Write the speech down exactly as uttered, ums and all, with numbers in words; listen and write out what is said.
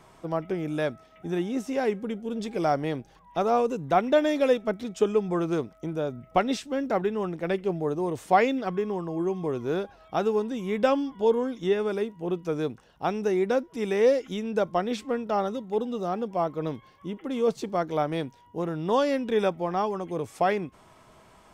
மட்டும் இல்லை, இதில் ஈஸியாக இப்படி புரிஞ்சுக்கலாமே, அதாவது தண்டனைகளை பற்றி சொல்லும் பொழுது இந்த பனிஷ்மெண்ட் அப்படின்னு ஒன்று கிடைக்கும் பொழுது, ஒரு ஃபைன் அப்படின்னு ஒன்று விழும் பொழுது அது வந்து இடம் பொருள் ஏவலை பொறுத்தது. அந்த இடத்திலே இந்த பனிஷ்மெண்ட் ஆனது பொருந்துதான்னு பார்க்கணும். இப்படி யோசித்து பார்க்கலாமே. ஒரு நோ என்ட்ரியில் போனால் உனக்கு ஒரு ஃபைன்